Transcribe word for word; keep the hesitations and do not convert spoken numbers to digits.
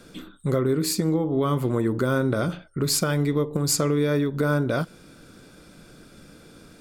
nga lwe lusinga obuwanvu mu Uganda lusangibwa ku nsalo ya Uganda